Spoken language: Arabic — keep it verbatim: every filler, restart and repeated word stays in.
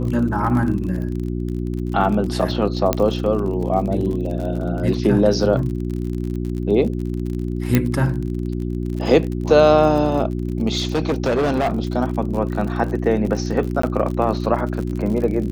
ده اللي عمل عمل تسعتاشر تسعتاشر وعمل آه، الفيل هيبتا الازرق. ايه هيبتا هبتة مش فاكر تقريبا، لا مش كان احمد مراد، كان حد تاني، بس هبتة انا قرأتها الصراحة كانت جميلة جدا.